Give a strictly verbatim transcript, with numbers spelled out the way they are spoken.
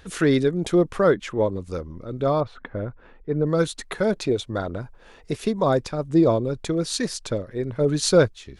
freedom to approach one of them and ask her in the most courteous manner if he might have the honour to assist her in her researches.